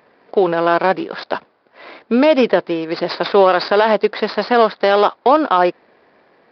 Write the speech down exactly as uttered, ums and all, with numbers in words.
kuunnellaan radiosta. Meditatiivisessa suorassa lähetyksessä selostajalla on aika